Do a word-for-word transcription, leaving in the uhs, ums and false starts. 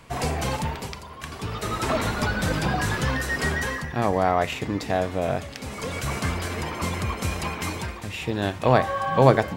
Oh wow, I shouldn't have, uh... I shouldn't have... Oh, I... Oh, I got the